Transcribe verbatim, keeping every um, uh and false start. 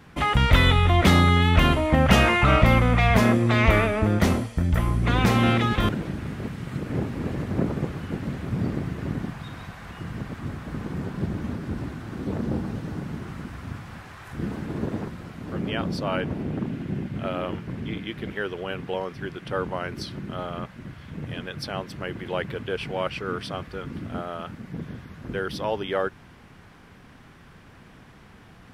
From the outside, um, you, you can hear the wind blowing through the turbines, uh, and it sounds maybe like a dishwasher or something. Uh, there's all the yard